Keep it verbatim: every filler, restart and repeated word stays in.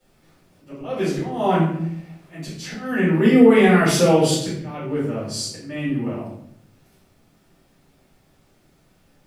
The love is gone, and to turn and reorient ourselves to God with us, Emmanuel.